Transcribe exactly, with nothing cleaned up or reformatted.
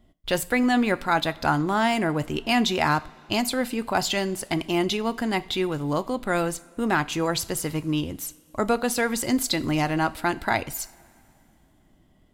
Just bring them your project online or with the Angie app, answer a few questions, and Angie will connect you with local pros who match your specific needs, or book a service instantly at an upfront price.